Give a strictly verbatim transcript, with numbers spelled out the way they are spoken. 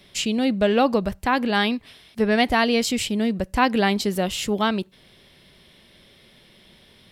שינוי בלוגו, בטאגליין, ובאמת היה לי איזשהו שינוי בטאגליין, שזה השורה